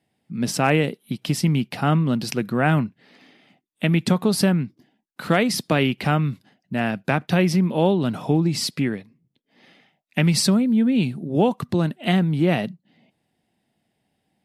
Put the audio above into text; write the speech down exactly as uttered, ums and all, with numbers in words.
Messiah I kissimi kam lantis le ground. Emi tokosem Christ by kam na baptizim all and Holy Spirit. Emi soim yumi walk blan em yet.